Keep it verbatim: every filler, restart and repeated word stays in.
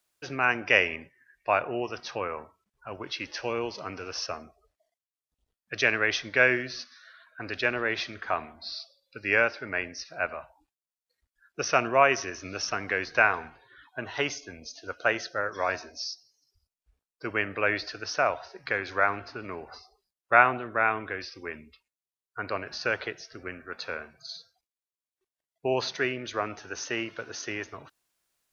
What does man gain by all the toil at which he toils under the sun? A generation goes, and a generation comes, but the earth remains forever. The sun rises and the sun goes down, and hastens to the place where it rises. The wind blows to the south, it goes round to the north. Round and round goes the wind, and on its circuits the wind returns. All streams run to the sea, but the sea is not